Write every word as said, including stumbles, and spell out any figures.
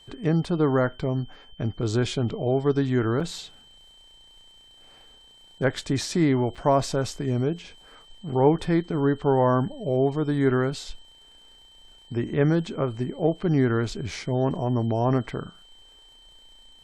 into the rectum and positioned over the uterus. X T C will process the image, rotate the repro arm over the uterus. The image of the open uterus is shown on the monitor.